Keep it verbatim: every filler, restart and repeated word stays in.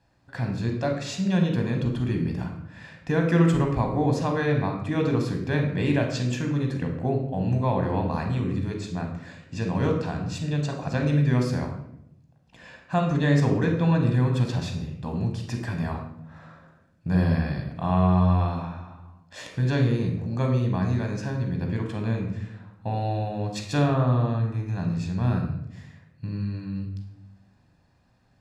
간지 딱 십 년이 되는 도토리입니다. 대학교를 졸업하고 사회에 막 뛰어들었을 땐 매일 아침 출근이 두렵고 업무가 어려워 많이 울기도 했지만 이젠 어엿한 십 년차 과장님이 되었어요. 한 분야에서 오랫동안 일해온 저 자신이 너무 기특하네요. 네, 아... 굉장히 공감이 많이 가는 사연입니다. 비록 저는 어... 직장인은 아니지만 음...